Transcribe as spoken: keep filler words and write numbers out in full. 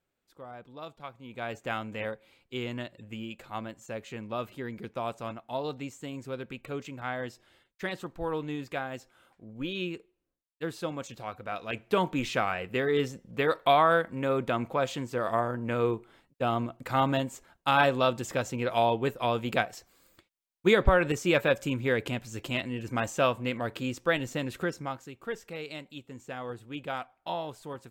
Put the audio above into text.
subscribe. Love talking to you guys down there in the comment section. Love hearing your thoughts on all of these things, whether it be coaching hires, transfer portal news, guys. We there's so much to talk about. Like, don't be shy. There is there are no dumb questions. There are no dumb comments. I love discussing it all with all of you guys. We are part of the C F F team here at Campus of Canton. It is myself, Nate Marquise, Brandon Sanders, Chris Moxley, Chris K, and Ethan Sowers. We got all sorts of